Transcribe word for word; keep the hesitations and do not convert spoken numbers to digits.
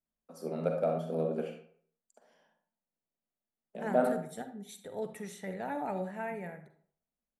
zorunda kalmış olabilir. Yani Ha, ben tabii canım, işte o tür şeyler var, o her yerde.